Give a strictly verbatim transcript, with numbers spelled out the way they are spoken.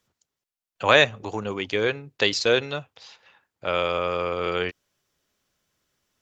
Ouais, Groenewegen, Tyson, heu